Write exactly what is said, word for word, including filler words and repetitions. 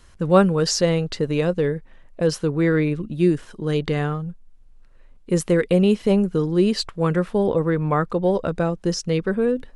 the one was saying to the other as the weary youth lay down, "Is there anything the least wonderful or remarkable about this neighborhood?"